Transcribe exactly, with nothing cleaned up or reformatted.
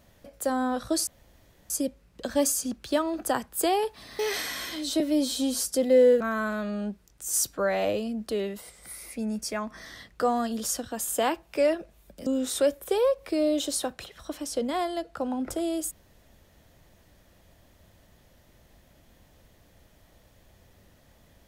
C'est un récipient à thé. Je vais juste le um, spray de finition quand il sera sec. Vous souhaitez que je sois plus professionnelle? Commentez.